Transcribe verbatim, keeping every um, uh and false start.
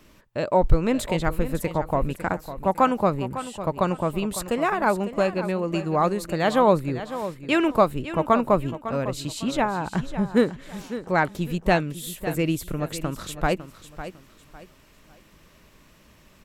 Uh, ou pelo menos quem já foi fazer cocó micado. Cocó nunca ouvimos. Cocó nunca ouvimos. Se calhar algum colega meu ali do áudio, se calhar já ouviu. Eu nunca ouvi. Cocó nunca ouvi. Ora, xixi já. Claro que evitamos fazer isso por uma questão de respeito.